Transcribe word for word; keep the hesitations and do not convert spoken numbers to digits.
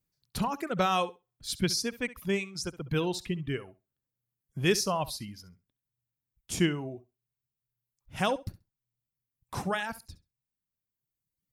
talking about specific things that the Bills can do this offseason to help craft